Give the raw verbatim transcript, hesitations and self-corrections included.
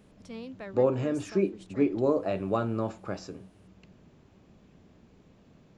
Bonham Street, Great World and One North Crescent.